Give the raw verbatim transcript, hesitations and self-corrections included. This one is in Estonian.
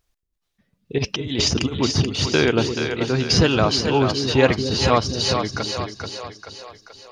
Ehkki eelistad lõbutsemist tööle, ei tohiks selle aasta kohustusi järgmisesse aastasse lükata.